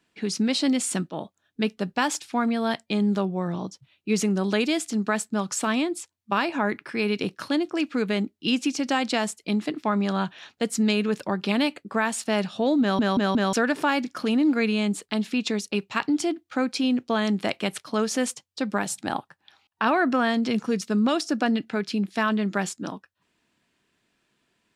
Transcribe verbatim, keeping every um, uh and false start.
whose mission is simple: make the best formula in the world. Using the latest in breast milk science, ByHeart created a clinically proven, easy-to-digest infant formula that's made with organic, grass-fed, whole milk, milk, milk, milk, certified clean ingredients, and features a patented protein blend that gets closest to breast milk. Our blend includes the most abundant protein found in breast milk,